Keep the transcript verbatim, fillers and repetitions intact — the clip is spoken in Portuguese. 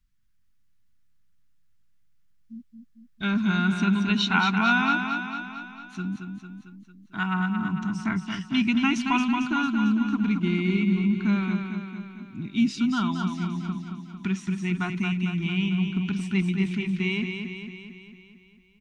Aham, se eu não deixava. Ah, não, tá certo. Amiga, na escola eu nunca, nunca briguei, nunca. Isso não, assim, nunca precisei bater em ninguém, nunca precisei me defender.